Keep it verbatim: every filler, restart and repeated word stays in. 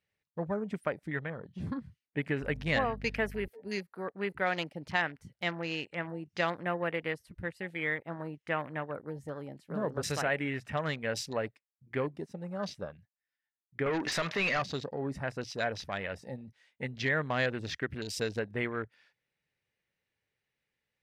Or why would you fight for your marriage? Because again, well, because we've we've gr- we've grown in contempt, and we and we don't know what it is to persevere, and we don't know what resilience really no, looks like. No, but society like. is telling us, like, go get something else then. Go something else is always has to satisfy us. And in Jeremiah, there's a scripture that says that they were